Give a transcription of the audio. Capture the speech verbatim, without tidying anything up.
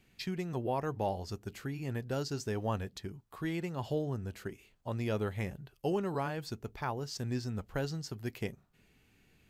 shooting the water balls at the tree, and it does as they want it to, creating a hole in the tree. On the other hand, Owen arrives at the palace and is in the presence of the king.